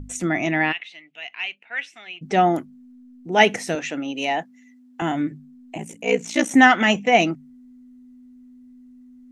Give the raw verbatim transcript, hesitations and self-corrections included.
customer interaction. But I personally don't like social media. Um, it's it's just not my thing.